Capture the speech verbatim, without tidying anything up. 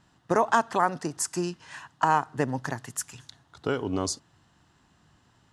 proatlantický a demokratický. Kto je od nás